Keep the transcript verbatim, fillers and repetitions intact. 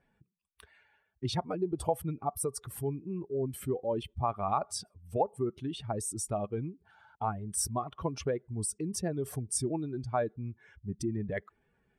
Ich habe mal den betroffenen Absatz gefunden und für euch parat. Wortwörtlich heißt es darin, ein Smart Contract muss interne Funktionen enthalten, mit denen der